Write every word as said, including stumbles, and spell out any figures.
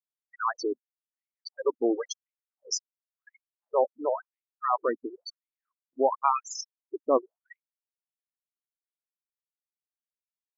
United, Liverpool, which is not not heartbreaking. What has it done?